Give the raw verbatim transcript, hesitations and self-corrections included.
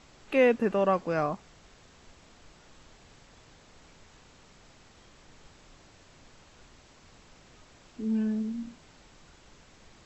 게 되더라고요. 음.